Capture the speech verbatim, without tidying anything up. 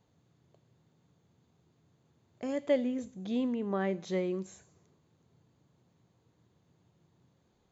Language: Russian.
это list gimme my джеймс